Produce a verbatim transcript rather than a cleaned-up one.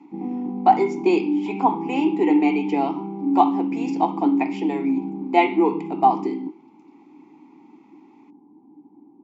But instead, she complained to the manager, got her piece of confectionery, then wrote about it.